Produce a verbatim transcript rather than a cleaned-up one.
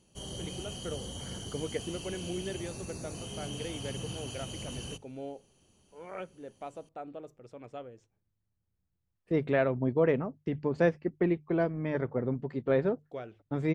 películas, pero como que sí me pone muy nervioso ver tanta sangre y ver como gráficamente cómo uh, le pasa tanto a las personas, ¿sabes? Sí, claro, muy gore, ¿no? Tipo, ¿sabes qué película me recuerda un poquito a eso? ¿Cuál? No sé